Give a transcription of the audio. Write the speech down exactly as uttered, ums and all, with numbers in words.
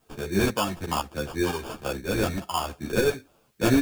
اداره بانک مرکزی استرالیا یعنی آر بی ای، یعنی